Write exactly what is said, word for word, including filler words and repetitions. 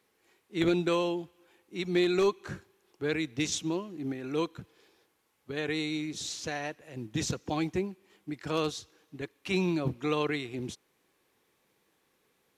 Even though it may look very dismal, it may look very sad and disappointing, because the King of Glory himself